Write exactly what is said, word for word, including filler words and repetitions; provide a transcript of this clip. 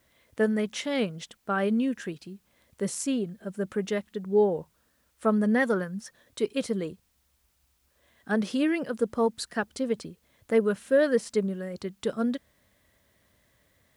Then they changed, by a new treaty, the scene of the projected war, from the Netherlands to Italy. And hearing of the Pope's captivity, they were further stimulated to under